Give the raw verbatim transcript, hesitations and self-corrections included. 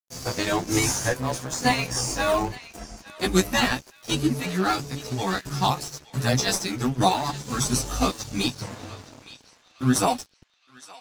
but they don't make pedals for snakes, so... And with that, he can figure out the caloric cost of digesting the raw versus cooked meat. The result?